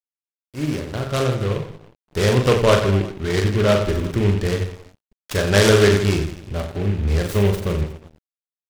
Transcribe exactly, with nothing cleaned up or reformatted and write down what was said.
ఈ ఎండాకాలంలో తేమతో పాటు వేడి కూడా పెరుగుతూ ఉంటే చెన్నైలో వేడికి నాకు నీరసం వస్తుంది.